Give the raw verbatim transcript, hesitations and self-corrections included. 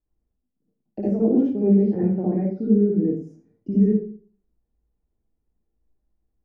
Es war ursprünglich ein V W zu Löwitz. Diese